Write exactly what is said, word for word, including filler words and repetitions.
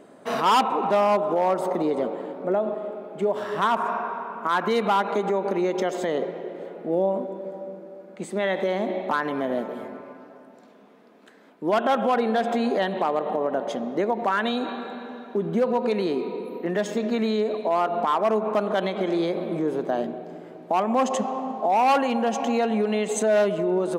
Half the words creature, मतलब जो half आधे भाग के जो क्रिएचर्स है वो किस में रहते हैं, पानी में रहते हैं। Water for industry and power production, देखो पानी उद्योगों के लिए, इंडस्ट्री के लिए और पावर उत्पन्न करने के लिए यूज होता है। Almost all industrial units use